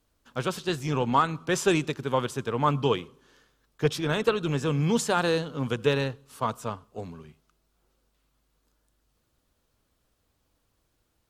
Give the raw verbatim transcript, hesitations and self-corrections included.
Aș vrea să citeți din Roman, pe sărite câteva versete, Roman doi. Căci înaintea lui Dumnezeu nu se are în vedere fața omului.